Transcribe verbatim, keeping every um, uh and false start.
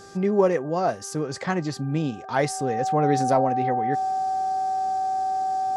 knew what it was. So it was kind of just me isolated. That's one of the reasons I wanted to hear what you're